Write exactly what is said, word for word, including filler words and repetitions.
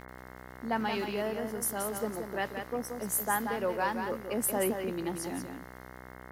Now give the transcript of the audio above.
La mayoría de los estados democráticos están derogando esta discriminación.